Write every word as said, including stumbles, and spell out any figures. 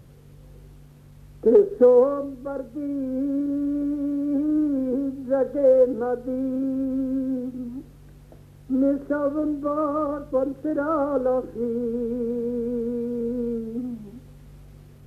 कि सोमवर्ती जगे नदी मिसवन बार पर सिरालफी